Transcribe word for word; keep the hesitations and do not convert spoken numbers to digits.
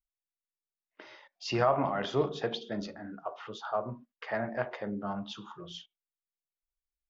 Sie haben also, selbst wenn sie einen Abfluss haben, keinen erkennbaren Zufluss.